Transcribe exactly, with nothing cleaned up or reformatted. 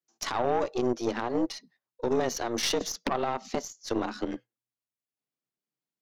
Tau in die Hand, um es am Schiffspoller festzumachen.